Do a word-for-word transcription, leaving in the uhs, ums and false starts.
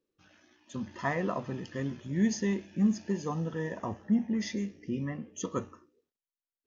zum Teil auf religiöse, insbesondere auf biblische Themen zurück.